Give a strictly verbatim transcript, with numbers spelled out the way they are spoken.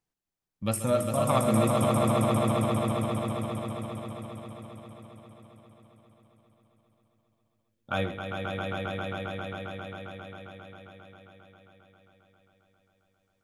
بس انا الصراحه ما كملتش. ايوه ايوه ايوه ايوه ايوه ايوه ايوه ايوه